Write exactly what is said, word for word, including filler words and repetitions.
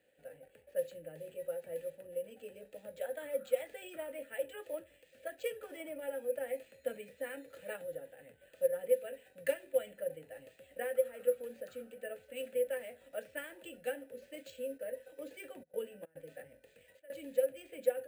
सचिन राधे के पास हाइड्रोफोन लेने के लिए पहुंच जाता है। जैसे ही राधे हाइड्रोफोन सचिन को देने वाला होता है तभी सैम खड़ा हो जाता है और राधे पर गन पॉइंट कर देता है। राधे हाइड्रोफोन सचिन की तरफ फेंक देता है और सैम की गन उससे छीनकर उसी को गोली मार देता है। सचिन जल्दी से जाकर